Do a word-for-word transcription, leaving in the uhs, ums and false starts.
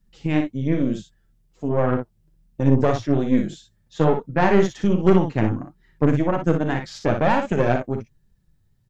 can't use for an industrial use. So that is too little camera. But if you went up to the next step after that, which